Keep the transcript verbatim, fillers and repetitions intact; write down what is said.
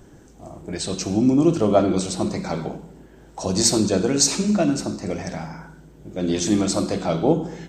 그래서 좁은 문으로 들어가는 것을 선택하고 거짓 선자들을 삼가는 선택을 해라. 그러니까 예수님을 선택하고